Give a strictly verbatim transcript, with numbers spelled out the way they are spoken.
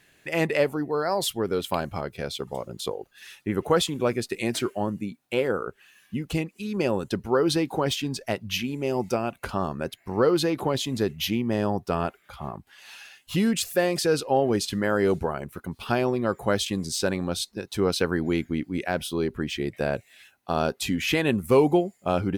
and everywhere else where those fine podcasts are bought and sold. If you have a question you'd like us to answer on the air, you can email it to brosequestions at gmail dot com. That's brosequestions at gmail dot com. Huge thanks, as always, to Mary O'Brien for compiling our questions and sending them us, to us every week. We we absolutely appreciate that. Uh, to Shannon Vogel, uh, who